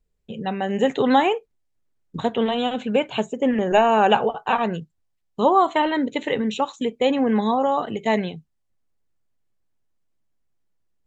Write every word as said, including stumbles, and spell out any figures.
لما نزلت اونلاين وخدت اونلاين يعني في البيت، حسيت ان ده لا وقعني. هو فعلا بتفرق من شخص للتاني ومن مهارة لتانية.